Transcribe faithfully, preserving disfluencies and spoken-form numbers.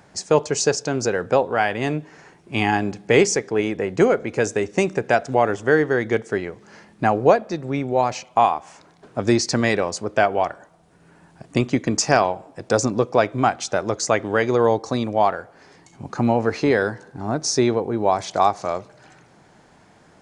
These filter systems that are built right in, and basically they do it because they think that that water is very, very good for you. Now, what did we wash off of these tomatoes with that water? I think you can tell it doesn't look like much. That looks like regular old clean water. We'll come over here. Now let's see what we washed off of.